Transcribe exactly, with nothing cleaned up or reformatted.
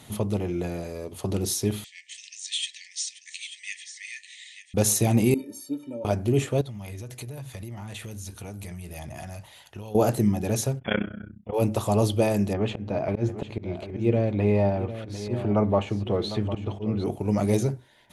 بفضل ال- بفضل الصيف، بفضل الشتاء عن الصيف اكيد مية في المية. بس يعني ايه، الصيف لو هديله شويه مميزات كده فليه معاه شويه ذكريات جميله. يعني انا اللي هو وقت المدرسه، هو انت خلاص بقى، انت يا باشا انت اجازتك الكبيره اللي هي في الصيف، الاربع شهور بتوع الصيف دول بيكونوا بيبقوا كلهم اجازه.